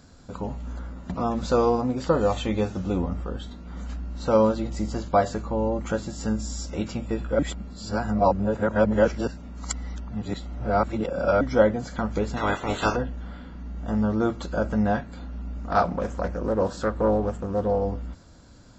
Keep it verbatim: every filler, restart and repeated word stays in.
Cool. Um, so let me get started. I'll show you guys the blue one first. So as you can see, it says bicycle, trusted since eighteen fifty. Uh, dragons kind of facing away from each other, and they're looped at the neck um, with like a little circle with a little